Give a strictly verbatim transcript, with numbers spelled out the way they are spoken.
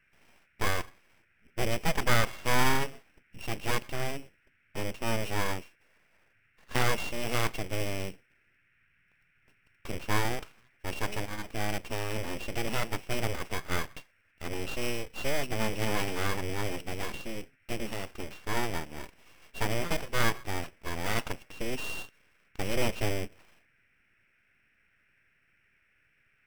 But when you think about her trajectory in terms of how she had to be controlled for such a long period of time, and she didn't have the freedom of her act. I mean, she, she was the one generating all the numbers, but yet she didn't have control of it. So when you think about the, the lack of peace, the literature